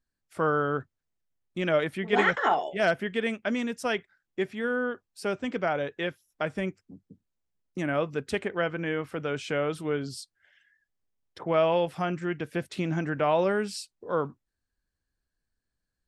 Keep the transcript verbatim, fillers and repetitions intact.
for, you know, if you're getting, wow. a, yeah, if you're getting, I mean, it's like, if you're, so think about it. If I think, you know, the ticket revenue for those shows was twelve hundred to fifteen hundred dollars, or